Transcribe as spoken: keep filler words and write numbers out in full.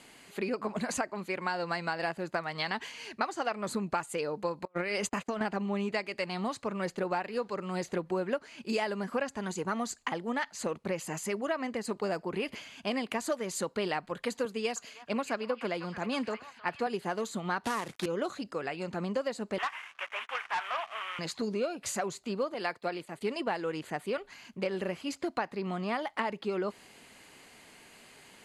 frío, como nos ha confirmado May Madrazo esta mañana. Vamos a darnos un paseo por, por esta zona tan bonita que tenemos, por nuestro barrio, por nuestro pueblo, y a lo mejor hasta nos llevamos alguna sorpresa. Seguramente eso pueda ocurrir en el caso de Sopela, porque estos días hemos sabido que el Ayuntamiento ha actualizado su mapa arqueológico. El Ayuntamiento de Sopela, que está impulsando un estudio exhaustivo de la actualización y valorización del registro patrimonial arqueológico